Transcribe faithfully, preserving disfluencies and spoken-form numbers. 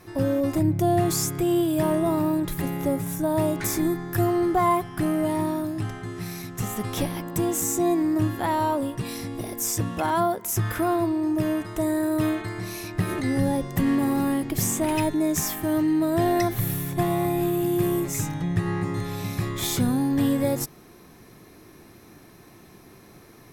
Old and thirsty, I longed for the flood to come back around. Does the cactus in the valley that's about to crumble down and wipe the mark of sadness from my face? Show me that